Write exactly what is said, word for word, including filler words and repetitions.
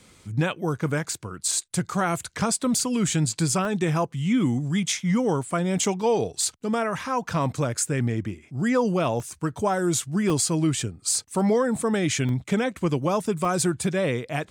network of experts to craft custom solutions designed to help you reach your financial goals, no matter how complex they may be. Real wealth requires real solutions. For more information, connect with a wealth advisor today at